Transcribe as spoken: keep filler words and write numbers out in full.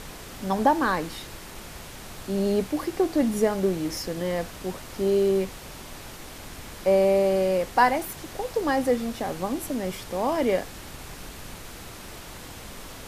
não dá mais. E por que que eu tô dizendo isso, né? Porque é, parece que quanto mais a gente avança na história,